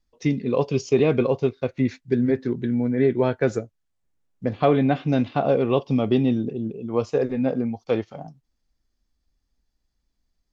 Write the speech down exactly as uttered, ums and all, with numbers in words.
رابطين القطر السريع بالقطر الخفيف بالمترو بالمونوريل وهكذا. بنحاول ان احنا نحقق الربط ما بين ال... ال... الوسائل النقل المختلفة يعني.